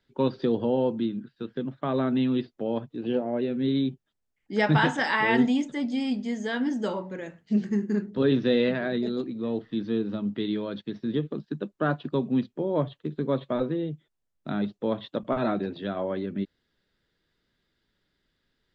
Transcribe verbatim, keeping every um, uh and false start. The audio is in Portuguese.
qual o seu hobby, se você não falar nenhum esporte, já olha meio. Já passa, a Pois, lista de, de exames dobra. pois é, aí eu, igual eu fiz o exame periódico esses dias, eu falei, você tá, pratica algum esporte? O que você gosta de fazer? Ah, esporte tá parado, eles já olha meio.